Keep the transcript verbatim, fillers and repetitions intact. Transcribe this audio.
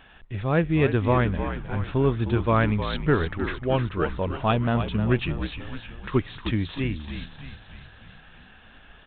If I be a diviner, and full of the divining spirit which wandereth on high mountain ridges, twixt two seas,